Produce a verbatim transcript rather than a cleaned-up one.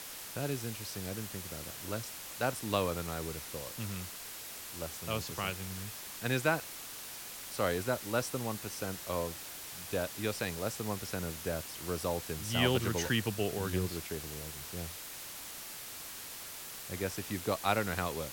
That is interesting. I didn't think about that. Less. That's lower than I would have thought. Mm-hmm. Less than that was one percent. Surprising to me. And is that, sorry, is that less than one percent of death? You're saying less than one percent of deaths result in yield retrievable organs. Yield retrievable organs, yeah. I guess if you've got, I don't know how it works.